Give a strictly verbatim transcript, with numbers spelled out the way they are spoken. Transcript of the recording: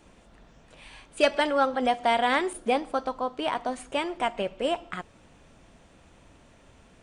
Siapkan uang pendaftaran dan fotokopi atau scan K T P